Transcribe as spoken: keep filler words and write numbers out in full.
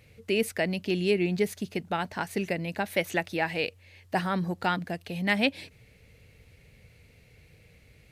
तेज करने के लिए रेंजर्स की खिदमत हासिल करने का फैसला किया है। तमाम हुकाम का कहना है